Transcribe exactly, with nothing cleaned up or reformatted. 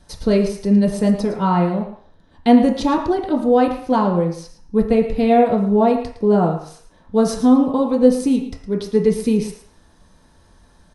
placed in the center aisle, and the chaplet of white flowers with a pair of white gloves was hung over the seat which the deceased